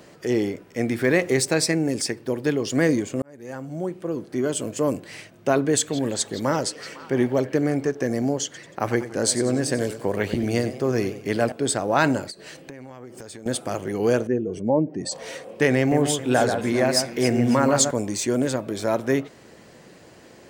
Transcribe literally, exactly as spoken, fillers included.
Eh, en difere- esta es en el sector de los medios, una vereda muy productiva de Sonsón, tal vez como las que más, pero igualmente tenemos afectaciones en el corregimiento del Alto de Sabanas, tenemos afectaciones para Río Verde, Los Montes, tenemos las vías en malas condiciones a pesar de